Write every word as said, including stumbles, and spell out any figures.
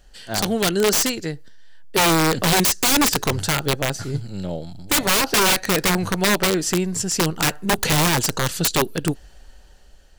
Ja. Så hun var nede og se det. Øh, og hendes eneste kommentar, vil jeg bare sige, no. det var, da, jeg, da hun kom over bag ved scenen, så siger hun, ej, nu kan jeg altså godt forstå, at du